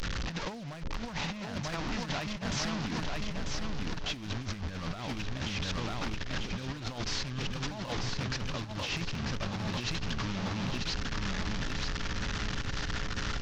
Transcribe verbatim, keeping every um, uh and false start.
And oh, my poor hands, oh, my poor hands, I can't see you, I can't see you. She was moving them about, she was moving them about, but no results seemed to follow, except a little shaking, except a little shaking, green lips.